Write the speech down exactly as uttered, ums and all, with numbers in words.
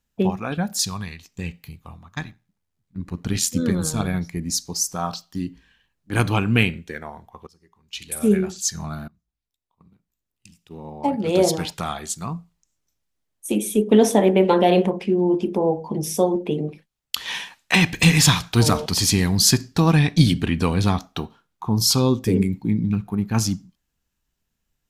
Sì. Poi la reazione è il tecnico, magari potresti pensare Mm, anche di spostarti gradualmente, no? In qualcosa che concilia la sì, relazione con il tuo, è la tua vero. expertise, no? Sì, sì, quello sarebbe magari un po' più tipo consulting. Eh, eh, esatto, esatto, o- sì, sì, è un settore ibrido, esatto. Consulting sì, in, in alcuni casi